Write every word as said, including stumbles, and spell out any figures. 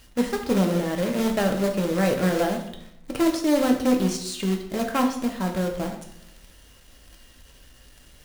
Reflecting on the matter, and without looking right or left, the Count now went through East Street and across the Harbour of Light.